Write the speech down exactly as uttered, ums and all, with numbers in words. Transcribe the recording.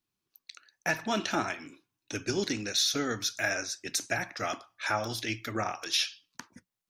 At one time, the building that serves as its backdrop housed a garage.